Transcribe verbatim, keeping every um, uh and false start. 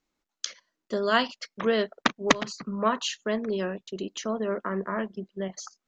The liked group was much friendlier to each other and argued less.